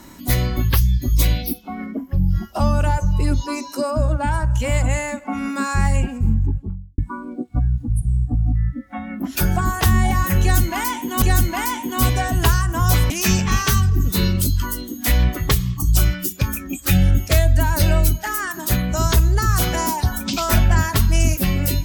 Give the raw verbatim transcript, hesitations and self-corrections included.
Ora più piccola che mai, farai anche a meno, che a meno della nostra, che da lontano torna per portarmi